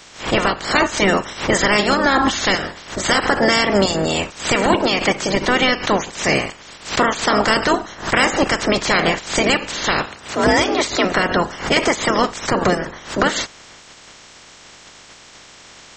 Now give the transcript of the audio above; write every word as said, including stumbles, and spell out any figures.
и в Абхазию из района Амшин в Западной Армении. Сегодня это территория Турции. В прошлом году праздник отмечали в селе Пшат. В нынешнем году это село Цкыбын, бывший